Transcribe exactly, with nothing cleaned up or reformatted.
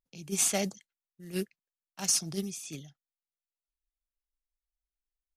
et décède le à son domicile.